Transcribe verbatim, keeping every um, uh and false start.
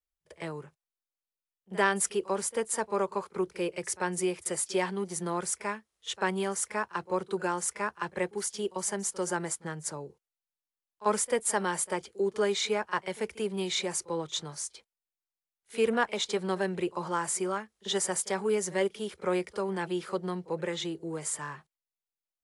eur. Dánsky Ørsted sa po rokoch prudkej expanzie chce stiahnuť z Nórska, Španielska a Portugalska a prepustí osemsto zamestnancov. Ørsted sa má stať útlejšia a efektívnejšia spoločnosť. Firma ešte v novembri ohlásila, že sa sťahuje z veľkých projektov na východnom pobreží ú es á.